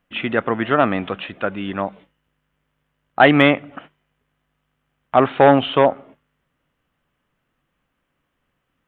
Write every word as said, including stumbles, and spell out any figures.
di approvvigionamento cittadino. Ahimè, Alfonso